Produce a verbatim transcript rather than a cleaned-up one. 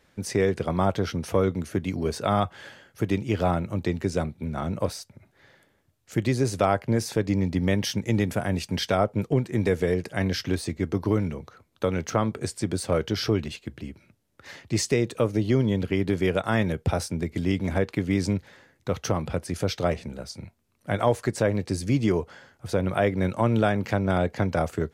potenziell dramatischen Folgen für die U S A, für den Iran und den gesamten Nahen Osten. Für dieses Wagnis verdienen die Menschen in den Vereinigten Staaten und in der Welt eine schlüssige Begründung. Donald Trump ist sie bis heute schuldig geblieben. Die State of the Union-Rede wäre eine passende Gelegenheit gewesen, doch Trump hat sie verstreichen lassen. Ein aufgezeichnetes Video auf seinem eigenen Online-Kanal kann dafür